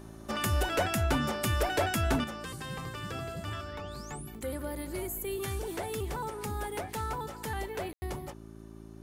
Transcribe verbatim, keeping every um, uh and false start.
देवर ऋषि